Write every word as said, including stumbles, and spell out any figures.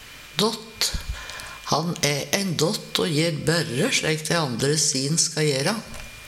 Dott. Han er en dott og gir børre slik de andre sin skal gjøre.